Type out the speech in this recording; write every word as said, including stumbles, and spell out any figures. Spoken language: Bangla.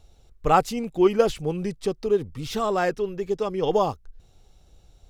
প্রাচীন কৈলাস মন্দির চত্বরের বিশাল আয়তন দেখে তো আমি অবাক!